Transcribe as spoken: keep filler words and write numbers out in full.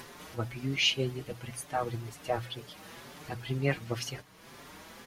Вопиющая недопредставленность Африки, например, во всех